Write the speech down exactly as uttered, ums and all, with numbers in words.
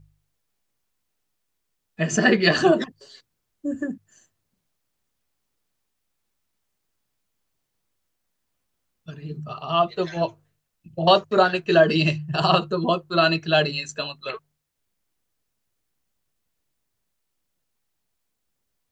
ऐसा है क्या? अरे वाह, आप तो बहुत बहुत पुराने खिलाड़ी हैं। आप तो बहुत पुराने खिलाड़ी हैं इसका मतलब।